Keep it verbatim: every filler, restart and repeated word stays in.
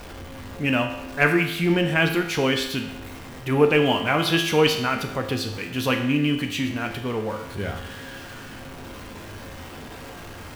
You know, every human has their choice to do what they want. That was his choice not to participate. Just like me and you could choose not to go to work. Yeah.